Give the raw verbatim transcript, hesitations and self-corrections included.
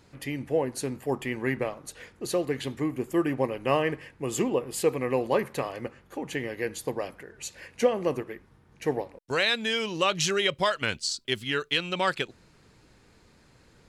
eighteen points and fourteen rebounds. The Celtics improved to thirty-one and nine. Missoula is seven and oh lifetime, coaching against the Raptors. John Leatherby, Toronto. Brand new luxury apartments. If you're in the market.